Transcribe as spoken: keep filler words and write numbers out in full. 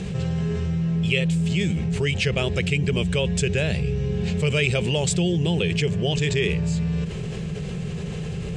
Yet few preach about the kingdom of God today, for they have lost all knowledge of what it is.